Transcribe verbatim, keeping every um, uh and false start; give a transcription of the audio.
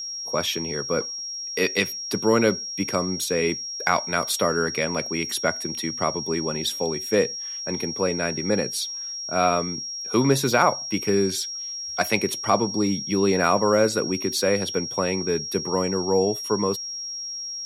question here, but if De Bruyne becomes a out and out starter again, like we expect him to probably when he's fully fit and can play ninety minutes, um, who misses out? Because I think it's probably Julian Alvarez that we could say has been playing the De Bruyne role for most.